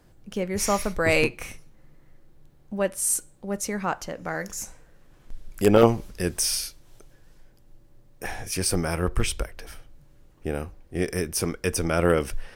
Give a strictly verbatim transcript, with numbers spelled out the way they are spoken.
Give yourself a break. What's what's your hot tip, Bargs? You know, it's it's just a matter of perspective. You know, it's a it's a matter of